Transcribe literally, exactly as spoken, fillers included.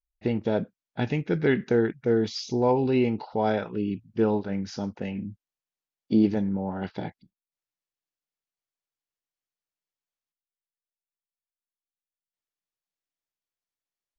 think that I think that they're they're they're slowly and quietly building something even more effective.